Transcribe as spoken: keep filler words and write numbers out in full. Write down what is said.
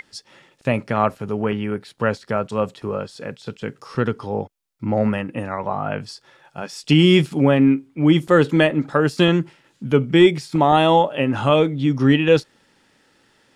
Thank God for the way you expressed God's love to us at such a critical moment in our lives. Uh, Steve, when we first met in person, the big smile and hug you greeted us